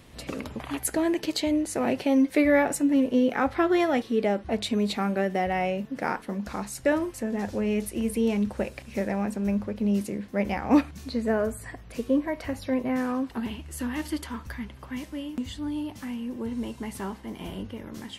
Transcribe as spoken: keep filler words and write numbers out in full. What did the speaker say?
too. Let's go in the kitchen so I can figure out something to eat. I'll probably like heat up a chimichanga that I got from Costco so that way it's easy and quick because I want something quick and easy right now. Giselle's taking her test right now. Okay, so I have to talk kind of quietly. Usually I would make myself an egg or mashed